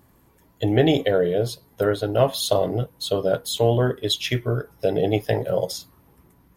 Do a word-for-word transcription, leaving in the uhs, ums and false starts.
In many areas, there is enough sun so that solar is cheaper than anything else.